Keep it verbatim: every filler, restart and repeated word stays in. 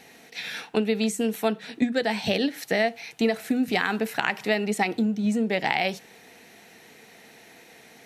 Und wir wissen von über der Hälfte, die nach fünf Jahren befragt werden, die sagen, in diesem Bereich.